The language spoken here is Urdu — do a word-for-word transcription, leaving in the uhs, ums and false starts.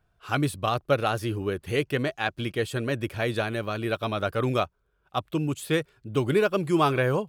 ہم اس بات پر راضی ہوئے تھے کہ میں ایپلیکیشن میں دکھائی جانے والی رقم ادا کروں گا۔ اب تم مجھ سے دوگنی رقم کیوں مانگ رہے ہو؟